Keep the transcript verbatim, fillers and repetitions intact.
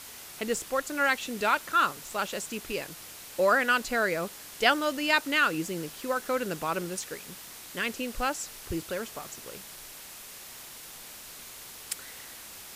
Head to sportsinteraction.com slash SDPN, or in Ontario, download the app now using the Q R code in the bottom of the screen. nineteen plus, please play responsibly.